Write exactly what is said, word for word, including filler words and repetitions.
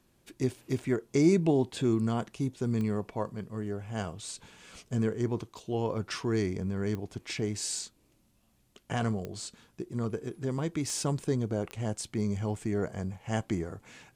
if if you're able to not keep them in your apartment or your house, and they're able to claw a tree and they're able to chase animals, you know, there might be something about cats being healthier and happier